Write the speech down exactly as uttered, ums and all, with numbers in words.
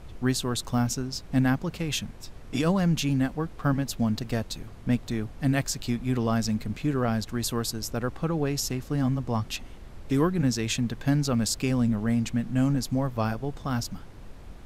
resource classes, and applications. The O M G network permits one to get to, make do, and execute utilizing computerized resources that are put away safely on the blockchain. The organization depends on a scaling arrangement known as more viable plasma.